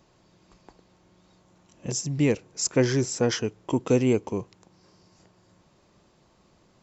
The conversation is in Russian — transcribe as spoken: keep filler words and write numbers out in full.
сбер скажи саше кукареку